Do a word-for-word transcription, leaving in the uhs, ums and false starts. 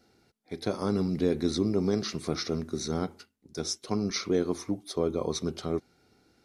Hätte einem der gesunde Menschenverstand gesagt, dass tonnenschwere Flugzeuge aus Metall